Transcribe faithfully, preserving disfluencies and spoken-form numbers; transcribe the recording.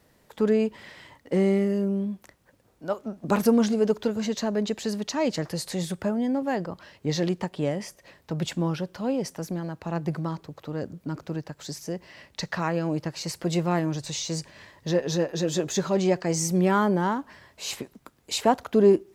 który yy, no, bardzo możliwe, do którego się trzeba będzie przyzwyczaić, ale to jest coś zupełnie nowego. Jeżeli tak jest, to być może to jest ta zmiana paradygmatu, które, na który tak wszyscy czekają i tak się spodziewają, że coś się, że, że, że, że przychodzi jakaś zmiana, świat, który